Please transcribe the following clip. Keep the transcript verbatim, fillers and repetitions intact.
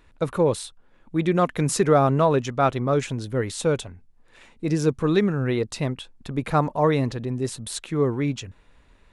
Of course, we do not consider our knowledge about emotions very certain. It is a preliminary attempt to become oriented in this obscure region.